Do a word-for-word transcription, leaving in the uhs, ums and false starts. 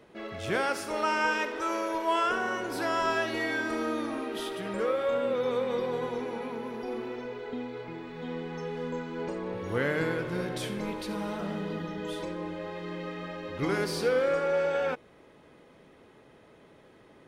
Just like the ones I used to know, where the treetops glisten.